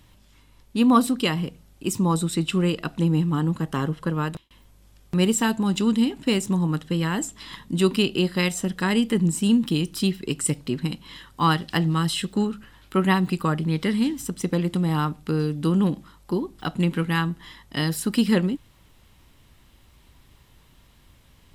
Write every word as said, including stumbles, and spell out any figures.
ये मौजू क्या है, इस मौजू से जुड़े अपने मेहमानों का तारुफ करवा दो। मेरे साथ मौजूद हैं फैज़ मोहम्मद फयाज़, जो कि एक गैर सरकारी तंजीम के चीफ एग्जीक्यूटिव हैं, और अलमास शकूर प्रोग्राम की कोऑर्डिनेटर हैं। सबसे पहले तो मैं आप दोनों को अपने प्रोग्राम सुखी घर में